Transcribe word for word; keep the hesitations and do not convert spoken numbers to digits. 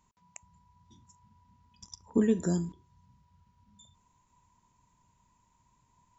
хулиган